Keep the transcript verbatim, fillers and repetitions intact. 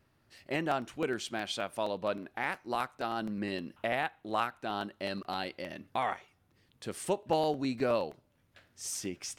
And on Twitter, smash that follow button at LockedOnMin, at LockedOnMin. All right, to football we go. sixty